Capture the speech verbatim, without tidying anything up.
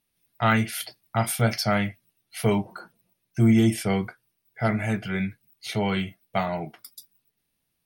Aifft, athletau, ffowc, ddwyieithog, carnhedryn, lloi, bawb.